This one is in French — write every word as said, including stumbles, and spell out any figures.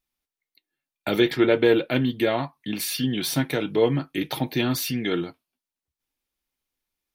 Avec le label Amiga, il signe cinq albums et trente et un singles.